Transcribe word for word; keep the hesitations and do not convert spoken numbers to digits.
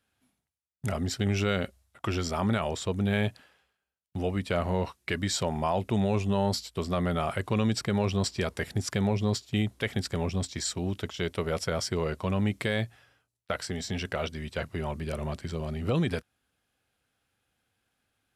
Ja myslím, že akože za mňa osobne vo výťahoch, keby som mal tú možnosť, to znamená ekonomické možnosti a technické možnosti, technické možnosti sú, takže je to viacej asi o ekonomike, tak si myslím, že každý výťah by mal byť aromatizovaný. Veľmi detailný.